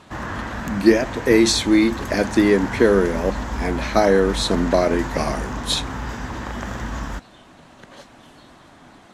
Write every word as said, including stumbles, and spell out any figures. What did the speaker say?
Get a suite at the Imperial and hire some bodyguards.